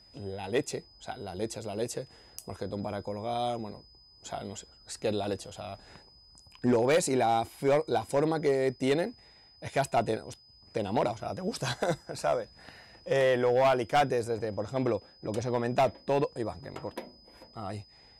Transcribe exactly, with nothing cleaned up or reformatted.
la leche, o sea, la leche es la leche, mosquetón para colgar, bueno, o sea, no sé, es que es la leche, o sea, lo ves y la, la forma que tienen es que hasta te, te enamora, o sea, te gusta, ¿sabes? Eh, luego alicates, desde, por ejemplo, lo que os he comentado, todo, ahí va, que me corto, ahí,